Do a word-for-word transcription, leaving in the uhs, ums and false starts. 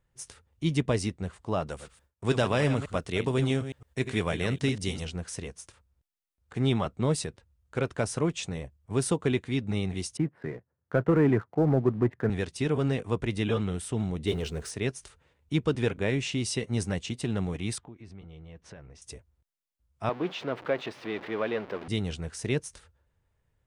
и депозитных вкладов, выдаваемых по требованию, эквиваленты денежных средств. К ним относят краткосрочные, высоколиквидные инвестиции, которые легко могут быть конвертированы в определенную сумму денежных средств и подвергающиеся незначительному риску изменения ценности. Обычно в качестве эквивалентов денежных средств